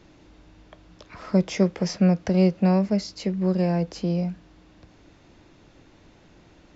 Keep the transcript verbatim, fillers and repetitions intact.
хочу посмотреть новости бурятии